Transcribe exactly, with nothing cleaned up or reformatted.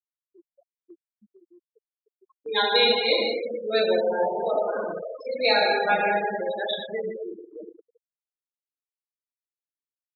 Finalmente, luego se crearon varias empresas de distribución.